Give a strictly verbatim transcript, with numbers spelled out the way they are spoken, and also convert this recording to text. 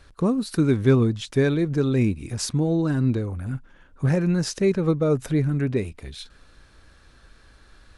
Close to the village there lived a lady, a small landowner, who had an estate of about three hundred acres.